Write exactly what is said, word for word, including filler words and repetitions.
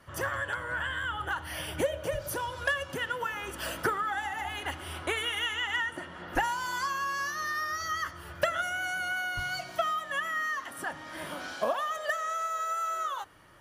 Turn around. He keeps on making ways. Great is thy faithfulness. Oh,